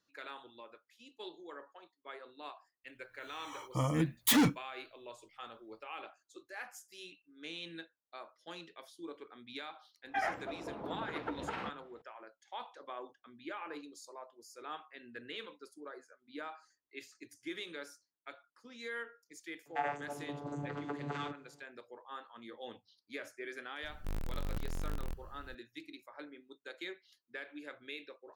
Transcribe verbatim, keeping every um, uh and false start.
Kalamullah, the people who are appointed by Allah, and the kalam that was sent by Allah subhanahu wa ta'ala. So that's the main uh, point of Surah Al-Anbiya, and this is the reason why Allah subhanahu wa ta'ala talked about Anbiya alayhi salatu wassalam, and the name of the surah is Anbiya. It's, it's giving us a clear, straightforward message that you cannot understand the Quran on your own. Yes, there is an ayah, وَلَقَدْ يَسَّرْنَا الْقُرْآنَ لِلذِّكْرِ فَهَلْ مِن مُدَّكِرٍ, that we have made the Quran